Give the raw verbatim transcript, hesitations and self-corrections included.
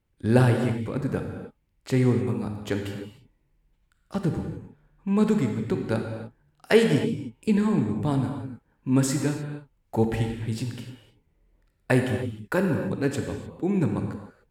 ꯂꯥꯏ ꯌꯦꯛꯄ ꯑꯗꯨꯗ ꯆꯌꯣꯜ ꯃꯉꯥ ꯆꯪꯈꯤ, ꯑꯗꯨꯕꯨ ꯃꯗꯨꯒꯤ ꯃꯇꯨꯡꯗ ꯑꯩꯒꯤ ꯏꯅꯥꯎꯅꯨꯄꯥꯅ ꯃꯁꯤꯗ ꯀꯣꯐꯤ ꯍꯩꯖꯤꯟꯈꯤ꯫ ꯑꯩꯒꯤ ꯀꯟꯅ ꯍꯣꯠꯅꯖꯕ ꯄꯨꯝꯅꯃꯛ